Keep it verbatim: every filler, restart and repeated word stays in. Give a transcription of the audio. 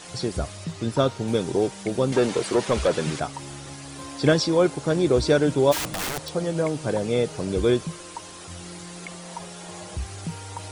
사실상 군사동맹으로 복원된 것으로 평가됩니다. 지난 시월 북한이 러시아를 도와 천여 명 가량의 병력을